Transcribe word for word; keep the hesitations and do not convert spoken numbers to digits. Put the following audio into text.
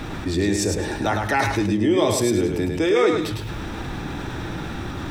vigência da Carta de mil novecentos e oitenta e oito.